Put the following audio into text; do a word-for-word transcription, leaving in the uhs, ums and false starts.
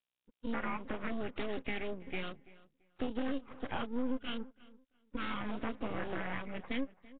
तो होते होते रुक गया। तो अब काम हाँ मतलब कॉल आया मुझे